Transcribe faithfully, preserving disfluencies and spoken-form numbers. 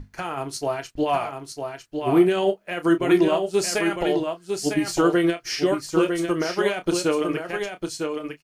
com slash blog slash blog. We know everybody we loves know a sample. Loves a we'll sample. Be serving up short we'll clips from every episode on the every episode on the